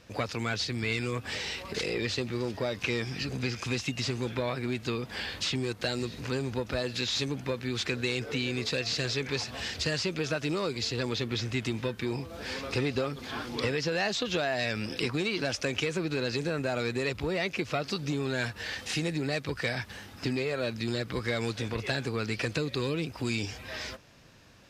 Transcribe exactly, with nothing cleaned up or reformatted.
Quattro marce in meno, eh, sempre con qualche vestiti sempre un po', capito, scimmiottando, un po' peggio, sempre un po' più scadenti, cioè ci siamo sempre, siamo sempre stati noi che ci siamo sempre sentiti un po' più, capito? E invece adesso, cioè, e quindi la stanchezza della gente ad andare a vedere, e poi anche il fatto di una fine di un'epoca, di un'era, di un'epoca molto importante, quella dei cantautori, in cui